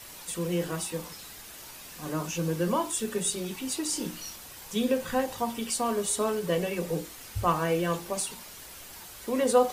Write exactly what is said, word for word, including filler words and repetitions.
Sourire rassurant. Alors je me demande ce que signifie ceci, dit le prêtre en fixant le sol d'un œil rond, pareil à un poisson. Tous les autres